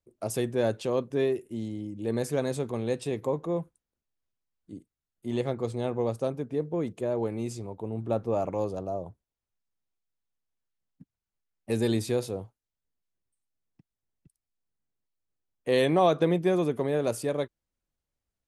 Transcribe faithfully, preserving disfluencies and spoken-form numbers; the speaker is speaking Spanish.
aceite de achote y le mezclan eso con leche de coco y, y le dejan cocinar por bastante tiempo y queda buenísimo con un plato de arroz al lado. Es delicioso. Eh, no, también tienes los de comida de la sierra.